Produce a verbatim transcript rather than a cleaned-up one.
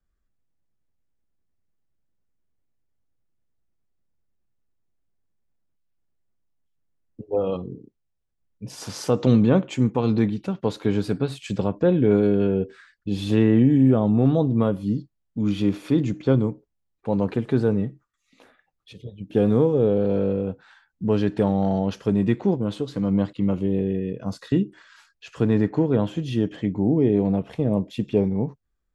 Bah, ça, ça tombe bien que tu me parles de guitare parce que je sais pas si tu te rappelles, euh, j'ai eu un moment de ma vie où j'ai fait du piano pendant quelques années. J'ai fait du piano. Euh, bon, j'étais en, je prenais des cours, bien sûr, c'est ma mère qui m'avait inscrit. Je prenais des cours et ensuite j'y ai pris goût et on a pris un petit piano.